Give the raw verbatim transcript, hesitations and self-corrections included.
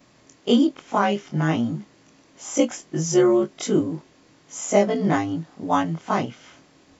eight five nine, six zero two, seven nine one five.